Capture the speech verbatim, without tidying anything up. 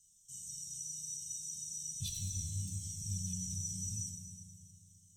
Ich grabe immer noch in der Nähe mit dem Boden.